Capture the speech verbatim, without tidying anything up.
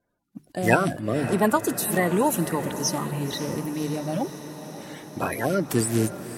Uh, ja, maar... Je bent altijd vrij lovend over de zaal hier in de media. Waarom? Maar ja, het is de...